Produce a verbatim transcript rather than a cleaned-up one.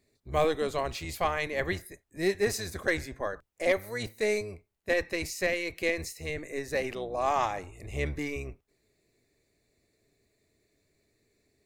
Mother goes on, she's fine. Everything. This is the crazy part. Everything that they say against him is a lie. And him being